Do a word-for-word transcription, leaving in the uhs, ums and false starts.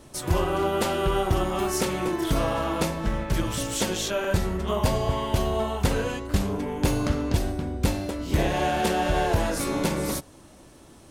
Z łaski trwa, już przyszedł nowy król. Jezus.